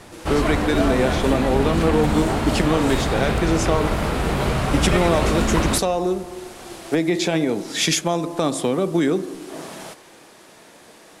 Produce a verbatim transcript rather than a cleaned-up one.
Böbreklerinde yaşlanan organlar oldu. iki bin on beşte herkese sağlık. iki bin on altıda çocuk sağlığı ve geçen yıl şişmanlıktan sonra bu yıl